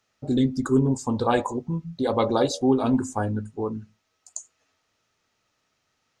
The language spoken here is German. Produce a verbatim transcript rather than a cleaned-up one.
gelingt die Gründung von drei Gruppen, die aber gleichwohl angefeindet wurden.